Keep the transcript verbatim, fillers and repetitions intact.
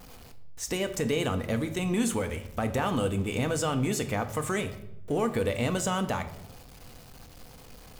Stay up to date on everything newsworthy by downloading the Amazon Music app for free, or go to amazon dot com.